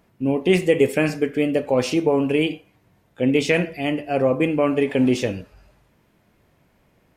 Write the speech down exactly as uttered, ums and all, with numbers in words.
Notice the difference between the Cauchy boundary condition and a Robin boundary condition.